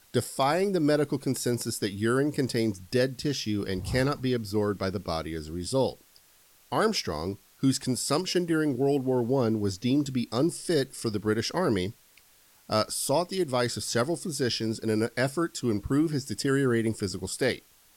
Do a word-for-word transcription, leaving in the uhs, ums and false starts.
defying the medical consensus that urine contains dead tissue and cannot be absorbed by the body as a result. Armstrong, whose consumption during World War One was deemed to be unfit for the British Army, uh, sought the advice of several physicians in an effort to improve his deteriorating physical state.